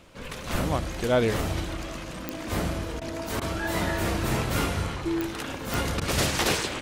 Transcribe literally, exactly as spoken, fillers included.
Come on, get out of here.